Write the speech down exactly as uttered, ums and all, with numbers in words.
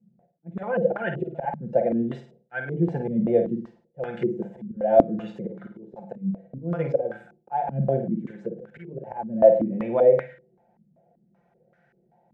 Actually, I want to I want to jump back for a second and just I'm interested in the idea of just telling kids to figure it out or just to go through something. One of the things that I've I, I believe to be true is that the people that have that attitude anyway